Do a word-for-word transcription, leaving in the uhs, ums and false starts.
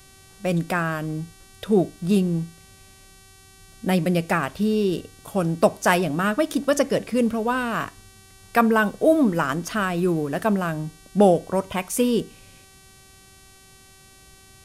เป็นการถูกยิงในบรรยากาศที่คนตกใจอย่างมากไม่คิดว่าจะเกิดขึ้นเพราะว่ากำลังอุ้มหลานชายอยู่และกำลังโบกรถแท็กซี่